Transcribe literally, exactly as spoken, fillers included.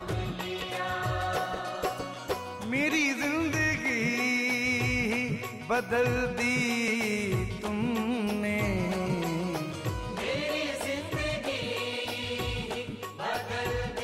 मेरी जिंदगी बदल दी तुमने,